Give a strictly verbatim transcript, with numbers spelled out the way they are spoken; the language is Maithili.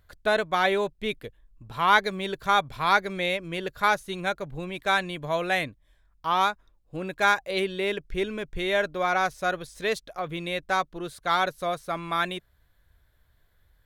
अख्तर बायोपिक 'भाग मिल्खा भाग'मे मिल्खा सिंहक भूमिका निभओलनि आ हुनका एहि लेल फिल्मफेयर द्वारा सर्वश्रेष्ठ अभिनेता पुरस्कारसँ सम्मानित।